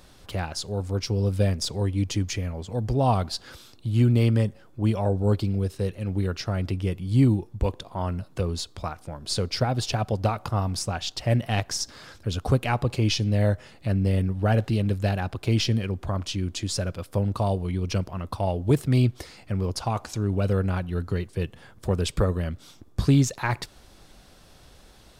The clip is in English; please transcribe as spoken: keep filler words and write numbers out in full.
podcasts or virtual events or YouTube channels or blogs, you name it, we are working with it and we are trying to get you booked on those platforms. So travis chappell dot com slash ten X. There's a quick application there. And then right at the end of that application, it'll prompt you to set up a phone call where you'll jump on a call with me and we'll talk through whether or not you're a great fit for this program. Please act